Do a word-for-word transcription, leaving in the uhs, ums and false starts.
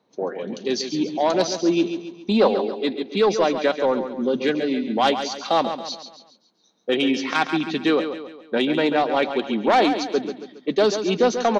for him is he honestly feel, it, it feels like Jeff Thorne legitimately likes comics, that he's happy to do it. Now, you may not like what he writes, but it does, he does come